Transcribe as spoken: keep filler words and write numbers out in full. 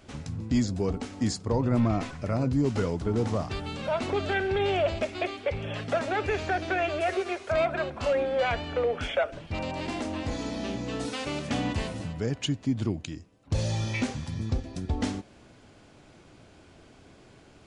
Izbor iz programa Radio Beograda dva. Kako da ne? Pa znate šta, to je jedini program koji ja slušam. Večiti drugi.